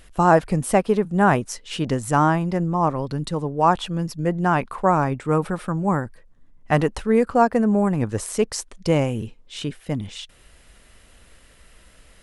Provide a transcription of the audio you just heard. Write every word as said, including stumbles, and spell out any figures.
Five consecutive nights she designed and modeled until the watchman's midnight cry drove her from work, and at three o'clock in the morning of the sixth day she finished.